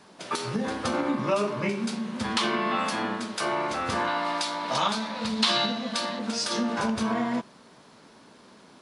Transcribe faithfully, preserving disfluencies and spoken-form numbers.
Love me. I